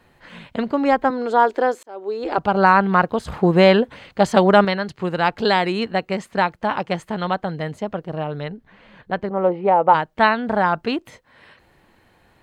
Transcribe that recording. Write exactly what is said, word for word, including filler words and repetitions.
Hem convidat amb nosaltres avui a parlar en Marcos Judel, que segurament ens podrà aclarir de què es tracta aquesta nova tendència, perquè realment la tecnologia va tan ràpid